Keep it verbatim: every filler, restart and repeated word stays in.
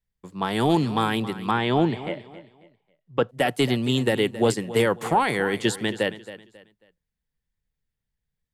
of my own mind in my own head. But that didn't mean that it wasn't there prior. It just meant that